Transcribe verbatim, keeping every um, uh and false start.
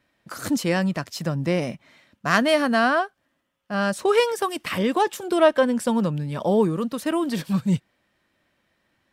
큰 재앙이 닥치던데 만에 하나 아, 소행성이 달과 충돌할 가능성은 없느냐. 어, 요런 또 새로운 질문이.